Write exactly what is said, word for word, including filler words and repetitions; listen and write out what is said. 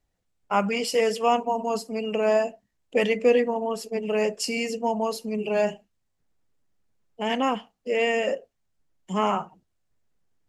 अभी शेजवान मोमोज मिल रहा है, पेरी पेरी मोमोज मिल रहे हैं, चीज मोमोज मिल रहा है है ना ये। हाँ